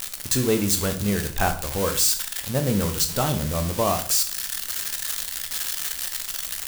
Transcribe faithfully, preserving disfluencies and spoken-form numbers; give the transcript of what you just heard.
The two ladies went near to pat the horse, and then they noticed Diamond on the box.